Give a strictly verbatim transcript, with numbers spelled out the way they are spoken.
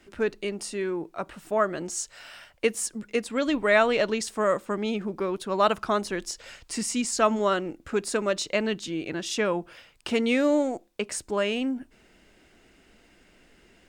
put into a performance. It's it's really rarely, at least for, for me who go to a lot of concerts, to see someone put so much energy in a show. Can you explain?